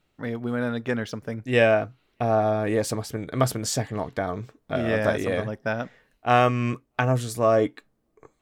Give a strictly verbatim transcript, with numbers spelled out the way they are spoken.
We we went in again or something. Yeah. Uh, yeah, so it must have been, it must have been the second lockdown uh, yeah, of that year. Something like that. Um, and I was just like,